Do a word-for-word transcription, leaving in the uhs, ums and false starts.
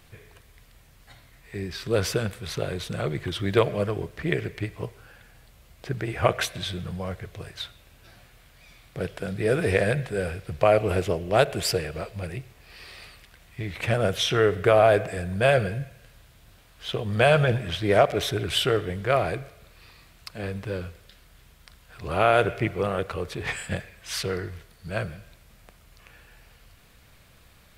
is less emphasized now because we don't want to appear to people to be hucksters in the marketplace. But on the other hand, uh, the Bible has a lot to say about money. You cannot serve God and mammon. So mammon is the opposite of serving God. And uh, a lot of people in our culture serve mammon.